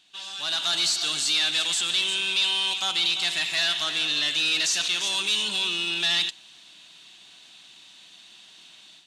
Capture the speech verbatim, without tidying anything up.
ولقد استهزئ برسل من قبلك فحاق بالذين سخروا منهم ما